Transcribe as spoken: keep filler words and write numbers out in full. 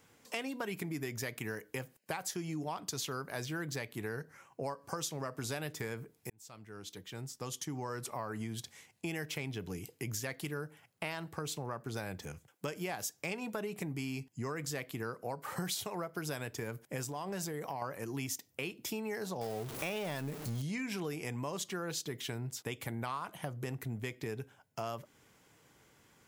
Anybody can be the executor if that's who you want to serve as your executor or personal representative in some jurisdictions. Those two words are used interchangeably, executor and personal representative. But yes, anybody can be your executor or personal representative as long as they are at least eighteen years old, and usually in most jurisdictions, they cannot have been convicted of